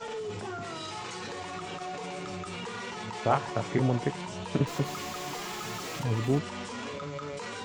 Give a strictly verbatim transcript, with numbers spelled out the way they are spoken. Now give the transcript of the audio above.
صح، تفكير منطقي. مظبوط.